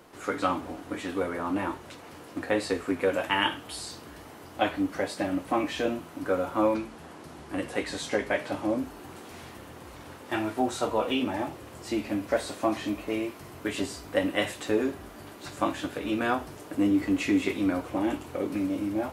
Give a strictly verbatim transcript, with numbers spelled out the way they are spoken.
for example, which is where we are now. Okay, so if we go to apps, I can press down the function and go to home, and it takes us straight back to home. And we've also got email, so you can press the function key, which is then F two, it's a function for email, and then you can choose your email client for opening your email.